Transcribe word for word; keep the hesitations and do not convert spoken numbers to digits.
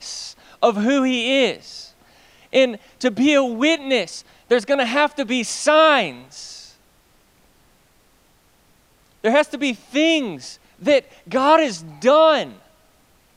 of who he is. And to be a witness, there's going to have to be signs. There has to be things that God has done